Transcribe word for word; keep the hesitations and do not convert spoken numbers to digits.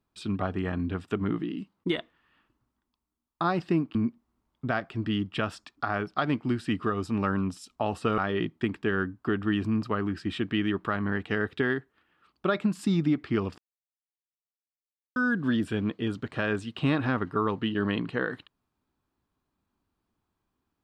person by the end of the movie. Yeah. I think that can be just as... I think Lucy grows and learns also. I think there are good reasons why Lucy should be your primary character, but I can see the appeal of... The third reason is because you can't have a girl be your main character.